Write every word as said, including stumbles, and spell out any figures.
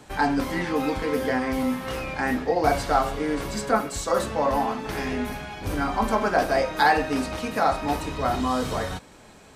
and the visual look of the game and all that stuff. It was just done so spot on, and you know, on top of that, they added these kick-ass multiplayer modes like